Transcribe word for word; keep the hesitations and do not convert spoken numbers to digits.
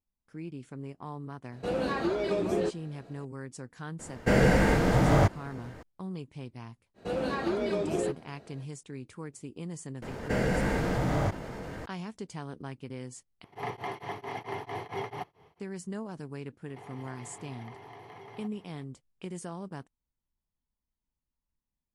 Greedy from the All-Mother. Machine have no words or concept of karma, only payback. Indecent act in history towards the innocent of the earth. I have to tell it like it is. There is no other way to put it from where I stand. In the end, it is all about